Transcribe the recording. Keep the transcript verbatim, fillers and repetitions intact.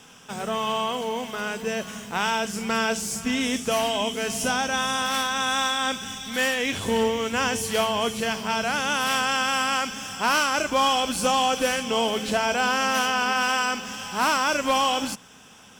آمده از مستی داغ سرم، میخون است یا که حرم، ارباب زاده نوکرم، ارباب